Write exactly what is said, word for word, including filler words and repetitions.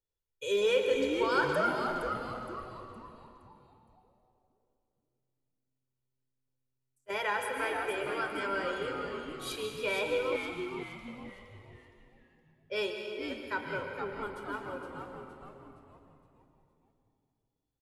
Eita, de quanto? Será que vai ter um anel aí? Chiquérrimo. Ei, vai ficar pronto.